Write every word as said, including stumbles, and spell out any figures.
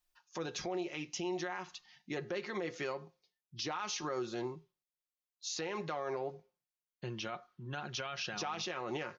for the twenty eighteen draft, you had Baker Mayfield, Josh Rosen, Sam Darnold. And jo- not Josh Allen. Josh Allen, yeah.